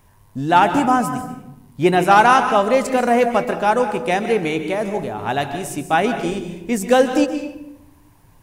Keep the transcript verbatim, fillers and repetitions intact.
लाठीबाज दी। ये नजारा कवरेज कर रहे पत्रकारों के कैमरे में कैद हो गया। हालांकि सिपाही की इस गलती